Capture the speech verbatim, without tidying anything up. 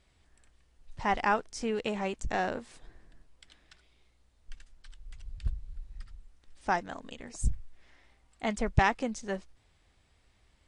pad out to a height of five millimeters. Enter back into the